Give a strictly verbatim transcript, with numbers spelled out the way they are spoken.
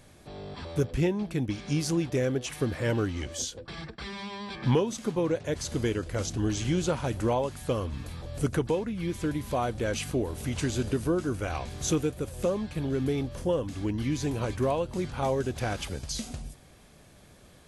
The pin can be easily damaged from hammer use. Most Kubota excavator customers use a hydraulic thumb. The Kubota U thirty-five dash four features a diverter valve so that the thumb can remain plumbed when using hydraulically powered attachments.